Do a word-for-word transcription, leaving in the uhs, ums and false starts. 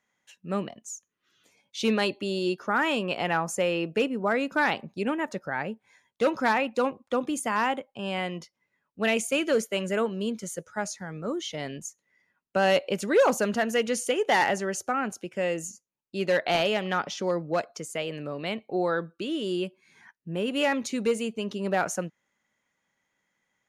moments. She might be crying and I'll say, baby, why are you crying? You don't have to cry. Don't cry. Don't, don't be sad. And when I say those things, I don't mean to suppress her emotions, but it's real. Sometimes I just say that as a response because either A, I'm not sure what to say in the moment, or B, maybe I'm too busy thinking about something